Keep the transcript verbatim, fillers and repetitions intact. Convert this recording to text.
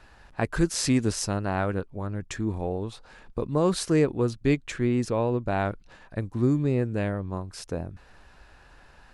I could see the sun out at one or two holes, but mostly it was big trees all about, and gloomy in there amongst them.